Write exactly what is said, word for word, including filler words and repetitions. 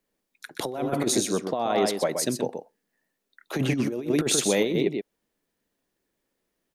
Polemarchus's reply is quite simple. Could you really persuade